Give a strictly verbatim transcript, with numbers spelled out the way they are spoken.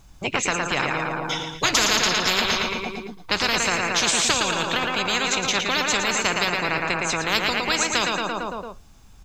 E che salutiamo. Buongiorno a tutti. Dottoressa, ci sono troppi virus in circolazione e serve ancora attenzione. E con questo